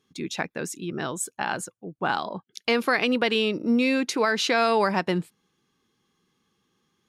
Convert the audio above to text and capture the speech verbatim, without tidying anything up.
do check those emails as well. And for anybody new to our show or have been